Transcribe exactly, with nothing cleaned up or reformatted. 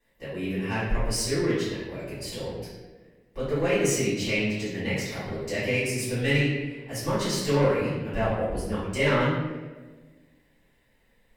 that we even had a proper sewerage network installed. But the way the city changed in the next couple of decades is for many as much a story about what was knocked down